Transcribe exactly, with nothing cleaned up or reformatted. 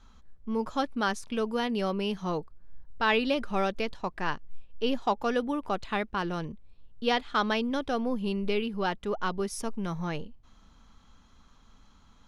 মুখত মাস্ক লগোৱা নিয়মেই হওঁক, পাৰিলে ঘৰতে থকা, এই সকলোবোৰ কথাৰ পালন ইয়াত সামান্যতমো হীন ডেঢ়ি হোৱাটো আৱশ্যক নহয়।